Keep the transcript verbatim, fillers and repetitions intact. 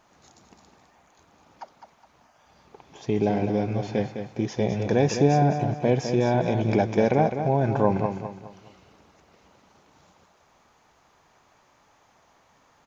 Sí, la verdad no sé. Dice en Grecia, en Persia, en Inglaterra o en Roma.